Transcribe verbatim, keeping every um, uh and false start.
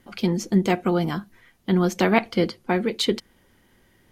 Hopkins and Debra Winger, and was directed by Richard.